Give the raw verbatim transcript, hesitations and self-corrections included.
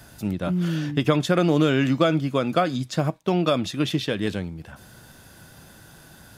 있습니다. 음. 경찰은 오늘 유관기관과 이 차 합동감식을 실시할 예정입니다.